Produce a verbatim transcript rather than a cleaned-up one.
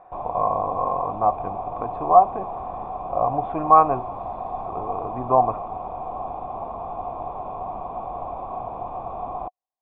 напрямку працювати. Мусульмани з відомих